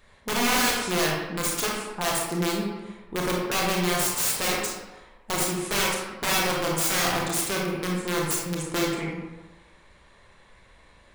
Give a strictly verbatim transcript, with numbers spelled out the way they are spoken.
When I fear mischief, asked me, with a ravenous spite, as he felt rather than saw a disturbing influence in his daydream.